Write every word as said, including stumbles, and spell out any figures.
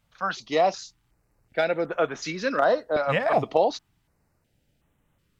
first guess kind of of the, of the season, right? Uh, yeah. Of the Pulse.